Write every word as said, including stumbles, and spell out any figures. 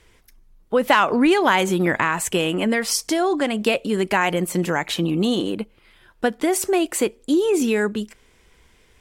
without realizing you're asking, and they're still going to get you the guidance and direction you need. But this makes it easier because